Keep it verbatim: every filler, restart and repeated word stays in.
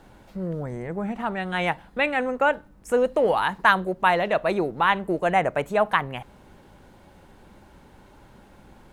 โอ้ยกูให้ทำยังไงอะไม่งั้นมึงก็ซื้อตั๋วตามกูไปแล้วเดี๋ยวไปอยู่บ้านกูก็ได้เดี๋ยวไปเที่ยวกันไง